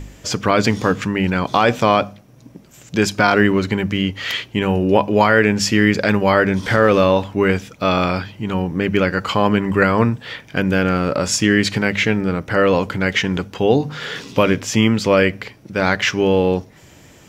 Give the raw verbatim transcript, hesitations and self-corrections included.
Surprising part for me. Now, I thought this battery was going to be, you know, w wired in series and wired in parallel with, uh, you know, maybe like a common ground and then a, a series connection and then a parallel connection to pull. But it seems like the actual